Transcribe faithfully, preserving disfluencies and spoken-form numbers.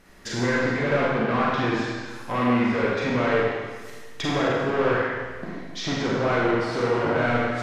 So we have to cut out the notches on these uh, two by two by four sheets of plywood. So we'll have